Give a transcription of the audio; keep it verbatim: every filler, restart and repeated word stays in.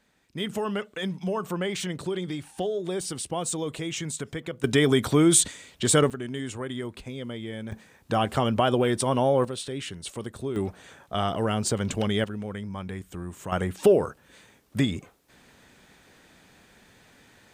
Need for more information, including the full list of sponsor locations to pick up the Daily Clues? Just head over to news radio K M A N dot com. And by the way, it's on all of our stations for the Clue uh, around seven twenty every morning, Monday through Friday for the